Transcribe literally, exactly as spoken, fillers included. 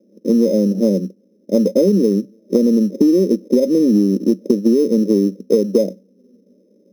in your own home, and only when an intruder is threatening you with severe injuries or death.